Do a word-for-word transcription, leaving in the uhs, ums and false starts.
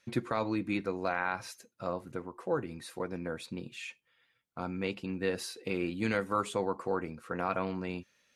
to probably be the last of the recordings for the nurse niche. I'm making this a universal recording for not only